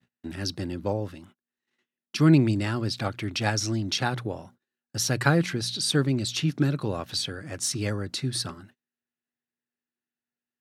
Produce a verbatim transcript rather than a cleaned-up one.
and has been evolving. Joining me now is Doctor Jasleen Chatwal, a psychiatrist serving as Chief Medical Officer at Sierra Tucson.